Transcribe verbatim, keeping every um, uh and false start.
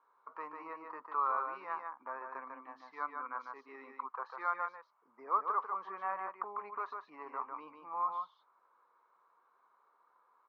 pendiente todavía la determinación de una serie de imputaciones de otros funcionarios públicos y de los mismos